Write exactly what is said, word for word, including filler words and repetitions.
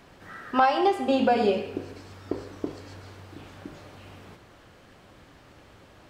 minus b by a.